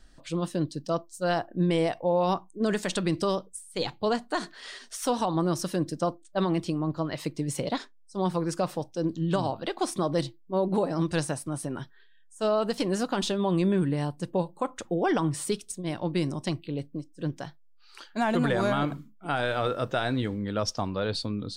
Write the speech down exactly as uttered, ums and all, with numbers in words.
som har funnet ut at med å, når du først har begynt å se på dette, så har man jo også funnet ut at det er mange ting man kan effektivisere, så man faktisk har fått en lavere kostnader med å gå gjennom prosessene sine. Så det finnes jo kanskje mange muligheter på kort og lang sikt med å begynne å tenke litt nytt rundt det. Men er det Problemet noe... er at det er en jungel av standarder som,